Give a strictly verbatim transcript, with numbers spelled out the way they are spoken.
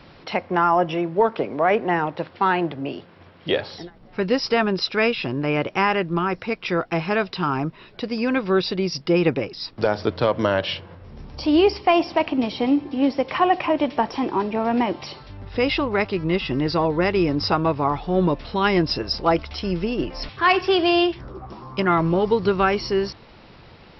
technology working right now to find me. Yes. For this demonstration, they had added my picture ahead of time to the university's database. That's the top match. To use face recognition, use the color-coded button on your remote. Facial recognition is already in some of our home appliances, like T Vs. Hi, T V. In our mobile devices,